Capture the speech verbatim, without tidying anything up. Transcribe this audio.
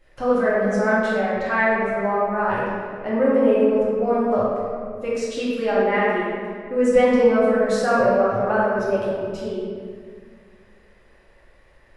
Culver in his armchair, tired with the long ride, and ruminating with a worn look, fixed chiefly on Maggie, who was bending over her sewing while her mother was making tea.